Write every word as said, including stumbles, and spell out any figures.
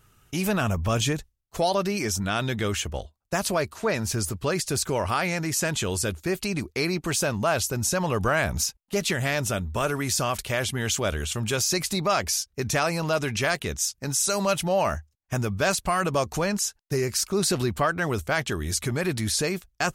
Even on a budget, quality is non-negotiable. That's why Quince is the place to score high-end essentials at fifty to eighty percent less than similar brands. Get your hands on buttery soft cashmere sweaters from just sixty bucks, Italian leather jackets, and so much more. And the best part about Quince, they exclusively partner with factories committed to safe, ethical,